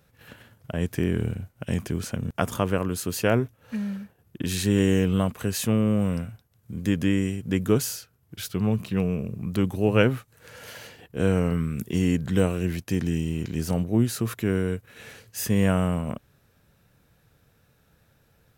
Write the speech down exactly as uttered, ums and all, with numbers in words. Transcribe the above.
a été, euh, a été au SAMU. À travers le social, mmh. j'ai l'impression euh, d'aider des gosses, justement, qui ont de gros rêves euh, et de leur éviter les, les embrouilles. Sauf que c'est un...